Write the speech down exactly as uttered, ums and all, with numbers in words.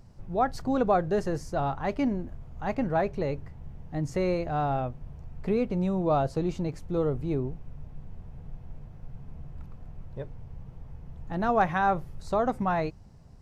What's cool about this is uh, I can I can right click and say uh, create a new uh, Solution Explorer view. Yep. And now I have sort of my